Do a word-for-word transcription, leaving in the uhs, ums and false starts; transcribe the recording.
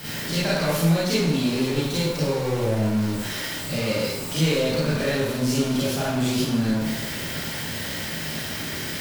Je dat informativní, je to che è come per le fanzine che fanno